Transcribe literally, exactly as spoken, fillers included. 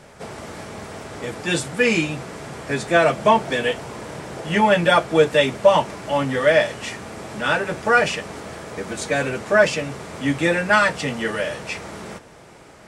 If this V has got a bump in it, you end up with a bump on your edge, not a depression. If it's got a depression, you get a notch in your edge.